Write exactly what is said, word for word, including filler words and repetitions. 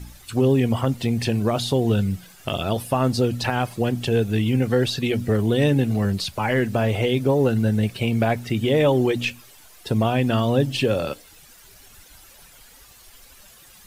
William Huntington Russell and uh, Alfonso Taft went to the University of Berlin and were inspired by Hegel, and then they came back to Yale, which, to my knowledge, uh,